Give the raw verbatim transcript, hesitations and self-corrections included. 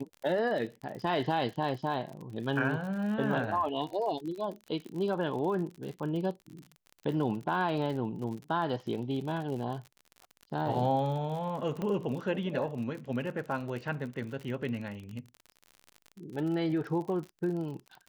เออใช่ใช่ใช่ใช่ใช่เห็นมันอ่เป็นาไวรัลนะเออนี่ก็ไอ้นี่ก็เป็นโอ้ยไอ้คนนี้ก็เป็นหนุ่มใต้ไงหนุ่มหนุ่มใต้แต่เสียงดีมากเลยนะใช่อ๋อเออเออผมก็เคยได้ยินแต่ว่าผมไม่ผมไม่ได้ไปฟังเวอร์ชันเต็มๆสักทีว่าเป็นยังไงอย่างนี้ มันใน YouTube ก็เพิ่ง